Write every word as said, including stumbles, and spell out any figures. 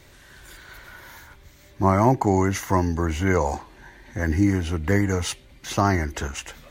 My uncle is from Brazil, and he is a data scientist.